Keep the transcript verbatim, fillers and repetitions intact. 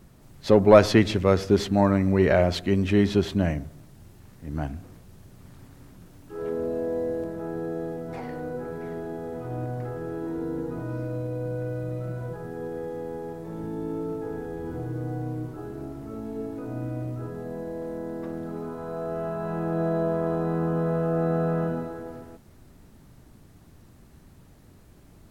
So bless each of us this morning, we ask in Jesus' name. Amen.